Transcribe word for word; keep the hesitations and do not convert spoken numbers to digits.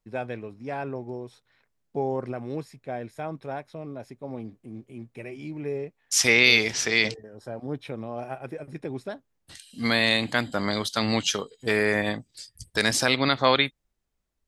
de los diálogos, por la música, el soundtrack son así como in- in- increíble, Sí, sí, este, o sea, mucho, ¿no? ¿A, a ti a ti te gusta? me encanta, me gustan mucho. Eh, ¿tenés alguna favorita?